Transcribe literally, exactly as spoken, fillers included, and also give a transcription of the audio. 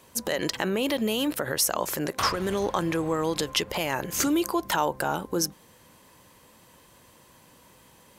husband and made a name for herself in the criminal underworld of Japan. Fumiko Taoka was